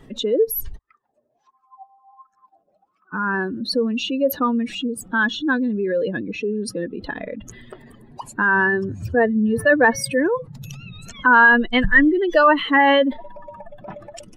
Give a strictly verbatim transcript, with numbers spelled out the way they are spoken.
bitches. Um, so when she gets home, if she's uh, she's not going to be really hungry, she's just going to be tired. Um, go ahead and use the restroom. Um, and I'm going to go ahead